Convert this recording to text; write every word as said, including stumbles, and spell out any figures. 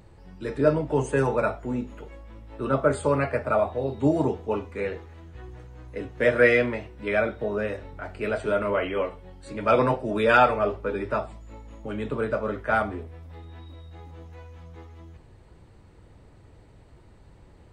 le estoy dando un consejo gratuito de una persona que trabajó duro porque el P R M llegara al poder aquí en la ciudad de Nueva York. Sin embargo, no cubriaron a los periodistas, Movimiento Periodista por el Cambio.